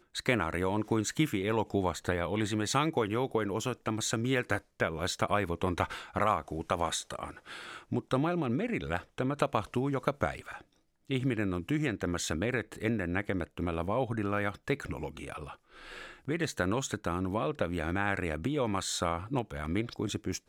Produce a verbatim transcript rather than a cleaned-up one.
Skenaario on kuin skifi-elokuvasta ja olisimme sankoin joukoin osoittamassa mieltä tällaista aivotonta raakuutta vastaan. Mutta maailman merillä tämä tapahtuu joka päivä. Ihminen on tyhjentämässä meret ennen näkemättömällä vauhdilla ja teknologialla. Vedestä nostetaan valtavia määriä biomassaa nopeammin kuin se pystyy